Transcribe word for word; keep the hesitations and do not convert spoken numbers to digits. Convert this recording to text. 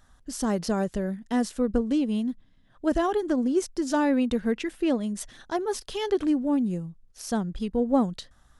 Besides, Arthur, as for believing, without in the least desiring to hurt your feelings, I must candidly warn you, some people won't.